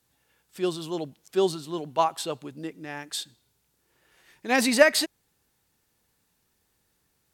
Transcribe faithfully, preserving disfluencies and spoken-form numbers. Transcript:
Fills his little, fills his little box up with knickknacks. And as he's exiting,